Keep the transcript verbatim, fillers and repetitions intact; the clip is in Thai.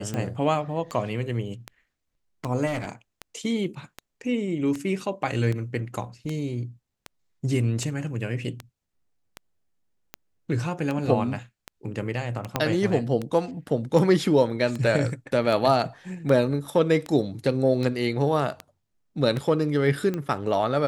ใช่เพราะว่าเพราะว่าเกาะนี้มันจะมีตอนแรกอะที่ที่ลูฟี่เข้าไปเลยมันเป็นเกาะที่เย็นใช่ไหมถ้าผมจำไม่ผิดหรือเข้าไปแล้วมันผมร้อนนะผมจำไม่ได้ตอนเข้าอันนี้ไปครั้งแรก ผมผมก็ผมก็ไม่ชัวร์เหมือนกันแต่แต่แบบว่าเหมือนคนในกลุ่มจะงงกันเองเพราะว่าเหมือนคนหนึงจะไปขึ้นฝั่งร้อนแล้วแบ